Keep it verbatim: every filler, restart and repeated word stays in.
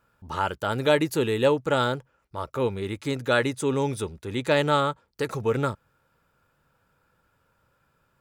भारतांत गाडी चलयल्या उपरांत म्हाका अमेरिकेंत गाडी चलोवंक जमतली काय ना तें खबर ना.